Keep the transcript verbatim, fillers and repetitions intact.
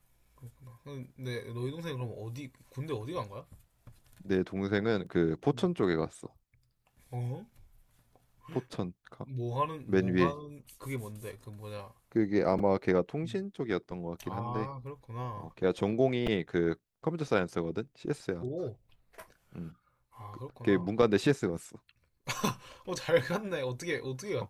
그렇구나. 근데 너희 동생 그럼 어디 군대 어디 간 거야? 내 동생은 그 포천 쪽에 갔어. 어? 포천 가. 뭐 하는 맨 뭐 위에. 하는 그게 뭔데? 그 뭐냐? 그게 아마 걔가 통신 쪽이었던 것 같긴 한데, 아 어, 그렇구나. 걔가 전공이 그 컴퓨터 사이언스거든. 씨에스야. 오. 음. 아 걔 그렇구나. 문과인데 씨에스 갔어. 어 잘 갔네. 어떻게 어떻게 어, 갔대?